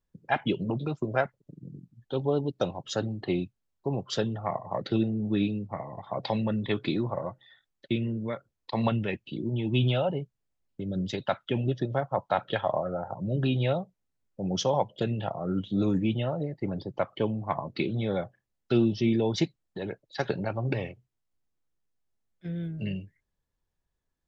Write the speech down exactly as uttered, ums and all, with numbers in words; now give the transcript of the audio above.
áp dụng đúng cái phương pháp đối với với từng học sinh. Thì có một học sinh họ họ thương viên, họ họ thông minh theo kiểu họ thiên quá- thông minh về kiểu như ghi nhớ đi, thì mình sẽ tập trung cái phương pháp học tập cho họ là họ muốn ghi nhớ. Còn một số học sinh họ lười ghi nhớ ấy, thì mình sẽ tập trung họ kiểu như là tư duy logic để xác định ra vấn đề. Ừ. Ừ.